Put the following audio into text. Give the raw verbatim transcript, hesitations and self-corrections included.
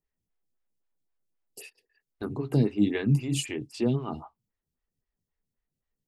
能够代替人体血浆啊？